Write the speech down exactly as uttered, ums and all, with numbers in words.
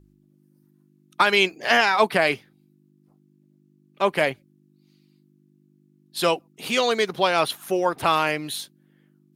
I mean, eh, okay. Okay. So he only made the playoffs four times.